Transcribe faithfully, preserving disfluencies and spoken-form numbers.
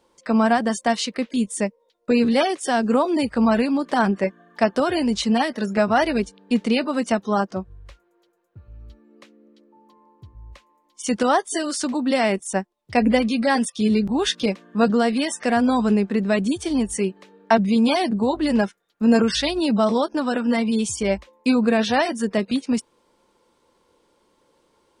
комара-доставщика пиццы. Появляются огромные комары-мутанты, которые начинают разговаривать и требовать оплату. Ситуация усугубляется, когда гигантские лягушки во главе с коронованной предводительницей обвиняют гоблинов в нарушении болотного равновесия и угрожают затопить мастерскую.